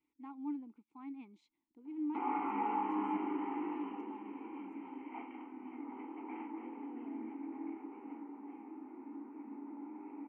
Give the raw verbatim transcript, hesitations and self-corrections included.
Not one of them could fly an inch, though even Michael was